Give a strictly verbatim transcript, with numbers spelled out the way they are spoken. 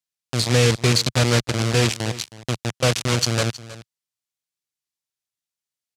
is made based upon recommendations of professionals and